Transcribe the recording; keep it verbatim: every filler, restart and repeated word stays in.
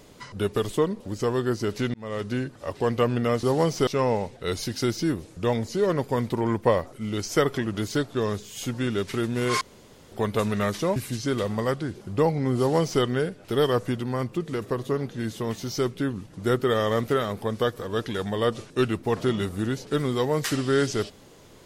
Des personnes, vous savez que c'est une maladie à contamination euh, successive. Donc si on ne contrôle pas le cercle de ceux qui ont subi les premières contaminations, diffuser la maladie. Donc nous avons cerné très rapidement toutes les personnes qui sont susceptibles d'être rentrées en contact avec les malades et de porter le virus. Et nous avons surveillé ces